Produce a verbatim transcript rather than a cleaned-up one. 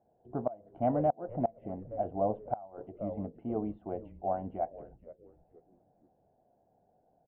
This provides camera network connection as well as power if using a P O E switch or injector.